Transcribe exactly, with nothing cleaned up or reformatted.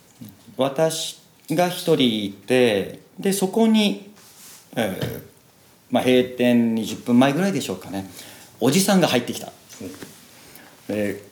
私が一人いて、でそこに、えーまあ、閉店にじゅっぷんまえぐらいでしょうかね、おじさんが入ってきた。え